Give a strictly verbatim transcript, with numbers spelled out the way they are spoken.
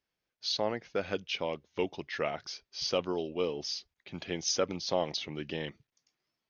"Sonic the Hedgehog Vocal Tracks: Several Wills" contains seven songs from the game.